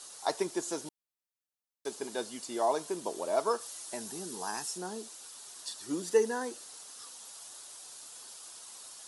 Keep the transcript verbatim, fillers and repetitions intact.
I think this says more than it does U T Arlington, but whatever. And then last night, Tuesday night,